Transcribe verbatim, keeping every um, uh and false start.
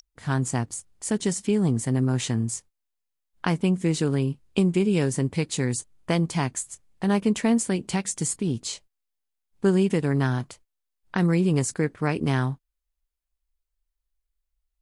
concepts, such as feelings and emotions. I think visually, in videos and pictures, then texts, and I can translate text to speech. Believe it or not. I'm reading a script right now.